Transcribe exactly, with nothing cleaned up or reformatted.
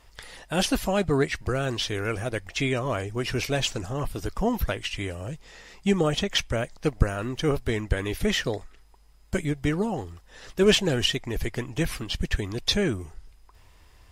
As the fibre-rich bran cereal had a G I which was less than half of the cornflakes G I, you might expect the bran to have been beneficial. But you'd be wrong. There was no significant difference between the two.